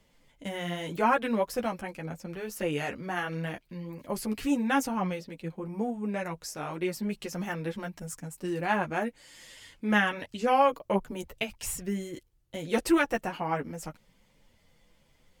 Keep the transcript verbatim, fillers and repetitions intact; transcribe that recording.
Eh, jag hade nog också de tankarna som du säger, men mm, och som kvinna så har man ju så mycket hormoner också, och det är så mycket som händer som man inte ens kan styra över. Men jag och mitt ex, vi, eh, jag tror att detta har med saker.